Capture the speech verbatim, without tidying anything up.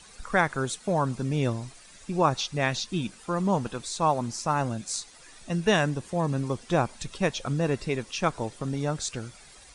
Crackers formed the meal. He watched Nash eat for a moment of solemn silence, and then the foreman looked up to catch a meditative chuckle from the youngster.